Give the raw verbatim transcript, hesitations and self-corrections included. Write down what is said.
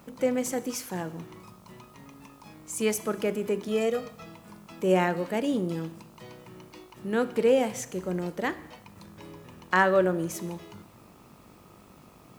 te me satisfago. Si es porque a ti te quiero, te hago cariño. No creas que con otra hago lo mismo.